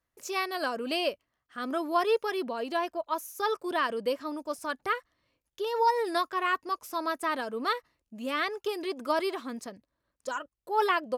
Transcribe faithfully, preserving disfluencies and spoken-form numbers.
च्यानलहरूले हाम्रो वरिपरि भइरहेको असल कुराहरू देखाउनुको सट्टा केवल नकारात्मक समाचारहरूमा ध्यान केन्द्रित गरिरहन्छन्। झर्कोलाग्दो!